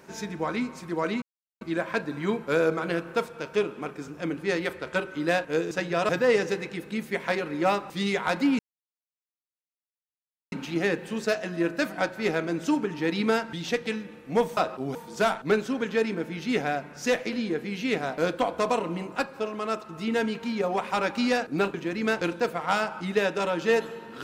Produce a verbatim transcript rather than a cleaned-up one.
سيدي بوعلي سيدي بوعلي الى حد اليوم آه معناها تفتقر مركز الامن فيها يفتقر الى آه سيارات. هدايا زاد كيف كيف في حي الرياض في عديد جهات سوسة اللي ارتفعت فيها منسوب الجريمة بشكل مفرط وفزع. منسوب الجريمة في جهة ساحلية في جهة تعتبر من أكثر المناطق ديناميكية وحركية، نقل الجريمة ارتفع إلى درجات